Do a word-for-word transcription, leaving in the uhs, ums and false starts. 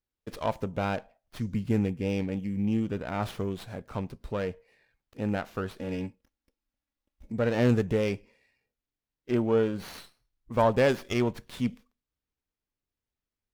it's off the bat to begin the game, and you knew that the Astros had come to play in that first inning. But at the end of the day, it was Valdez able to keep